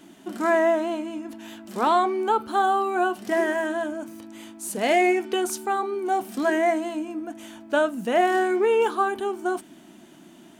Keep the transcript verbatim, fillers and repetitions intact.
grave, from the power of death, saved us from the flame, the very heart of the